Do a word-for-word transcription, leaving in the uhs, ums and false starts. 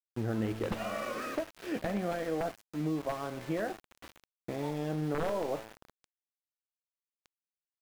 You're naked. Anyway, let's move on here. And, oh,